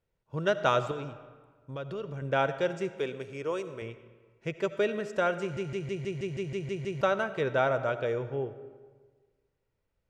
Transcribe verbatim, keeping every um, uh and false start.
हुन ताज़ो ई मधुर भंडारकर जी film heroine में हिक फ़िल्म स्टार जी दोस्ताना किरदारु अदा कयो हो।